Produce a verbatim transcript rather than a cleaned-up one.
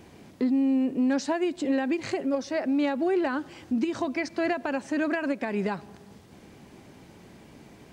Nos ha dicho, la Virgen, o sea, mi abuela dijo que esto era para hacer obras de caridad.